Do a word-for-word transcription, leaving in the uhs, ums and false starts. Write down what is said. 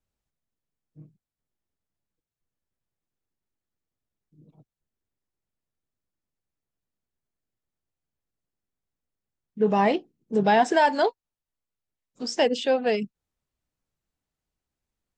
Dubai? Dubai é uma cidade, não? Não sei, deixa eu ver.